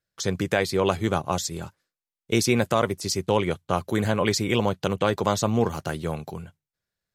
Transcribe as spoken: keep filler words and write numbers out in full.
Sen pitäisi olla hyvä asia. Ei siinä tarvitsisi toljottaa, kuin hän olisi ilmoittanut aikovansa murhata jonkun.